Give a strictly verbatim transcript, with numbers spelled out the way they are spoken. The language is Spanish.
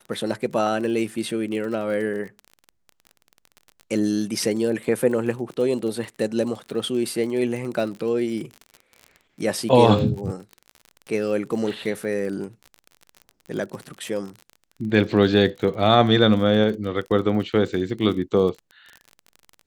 personas que pagaban el edificio vinieron a ver el diseño del jefe, no les gustó y entonces Ted le mostró su diseño y les encantó y, y así oh. quedó, quedó él como el jefe del, de la construcción. Del proyecto. Ah, mira, no me había- no recuerdo mucho ese, dice que los vi todos.